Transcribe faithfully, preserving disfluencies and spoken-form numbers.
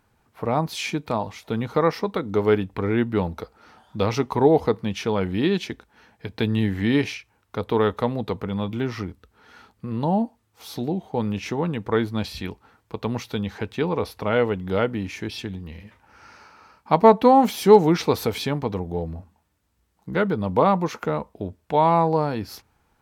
Франц считал, что нехорошо так говорить про ребенка. Даже крохотный человечек — это не вещь, которая кому-то принадлежит. Но вслух он ничего не произносил, потому что не хотел расстраивать Габи еще сильнее. А потом все вышло совсем по-другому. Габина бабушка упала и